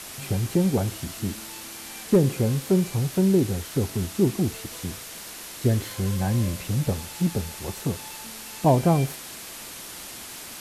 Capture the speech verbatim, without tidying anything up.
权监管体系，健全分层分类的社会救助体系，坚持男女平等基本国策，保障